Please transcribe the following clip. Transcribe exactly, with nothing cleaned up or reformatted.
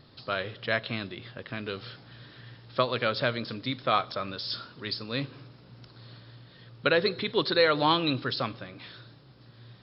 by Jack Handey. I kind of felt like I was having some deep thoughts on this recently. But I think people today are longing for something.